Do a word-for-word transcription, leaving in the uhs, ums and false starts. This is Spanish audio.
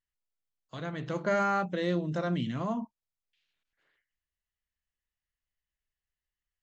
Ahora me toca preguntar a mí, ¿no?